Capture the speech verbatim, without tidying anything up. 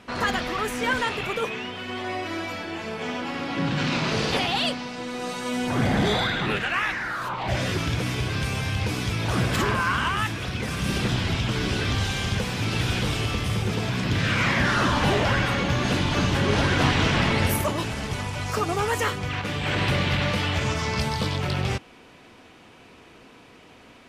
ただ殺し合うなんてこと。えい、無駄だ。そう、このままじゃ。